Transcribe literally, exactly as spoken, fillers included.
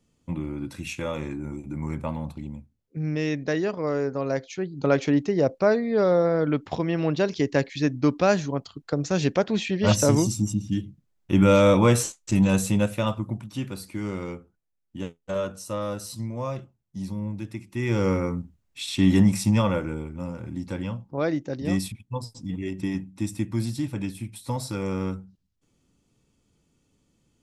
de, de tricheurs et de, de mauvais perdants, entre guillemets. Mais d'ailleurs, euh, dans l'actu- dans l'actualité, il n'y a pas eu euh, le premier mondial qui a été accusé de dopage ou un truc comme ça. J'ai pas tout suivi, Ah je si, si, t'avoue. si, si, si. Et bah ouais, c'est une, c'est une affaire un peu compliquée parce que euh, il y a de ça six mois, ils ont détecté euh, chez Yannick Sinner, là, le- l'un- l'Italien, Ouais, des l'italien. substances. Il a été testé positif à des substances euh,